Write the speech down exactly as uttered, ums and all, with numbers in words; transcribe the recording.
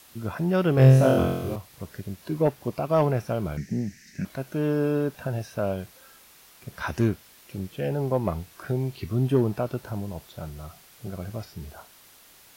그 한여름 햇살이요. 그렇게 좀 뜨겁고 따가운 햇살 말고 따뜻한 햇살 가득 좀 쬐는 것만큼 기분 좋은 따뜻함은 없지 않나 생각을 해봤습니다.